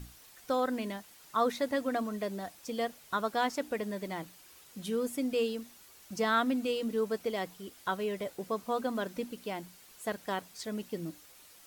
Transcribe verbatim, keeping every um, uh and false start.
ക്തോർണിന് ഔഷധഗുണമുണ്ടെന്ന് ചിലർ അവകാശപ്പെടുന്നതിനാൽ ജ്യൂസിന്റെയും ജാമിന്റെയും രൂപത്തിലാക്കി അവയുടെ ഉപഭോഗം വർദ്ധിപ്പിക്കാൻ സർക്കാർ ശ്രമിക്കുന്നു.